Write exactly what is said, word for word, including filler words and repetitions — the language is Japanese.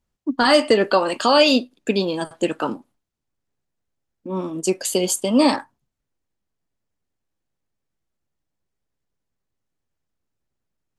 生えてるかもね。可愛いプリンになってるかも。うん、熟成してね。